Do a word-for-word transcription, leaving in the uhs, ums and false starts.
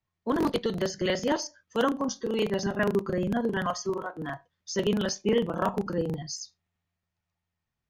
Una multitud d'esglésies foren construïdes arreu d'Ucraïna durant el seu regnat, seguint l'estil barroc ucraïnès.